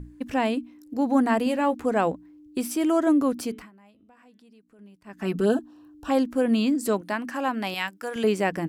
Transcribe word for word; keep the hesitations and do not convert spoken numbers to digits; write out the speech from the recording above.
बेनिफ्राय गुबुनारि रावफोराव इसेल' रोंगौथि थानाय बाहायगिरिफोरनि थाखायबो फाइलफोरनि ज'गदान खालामनाया गोरलै जागोन।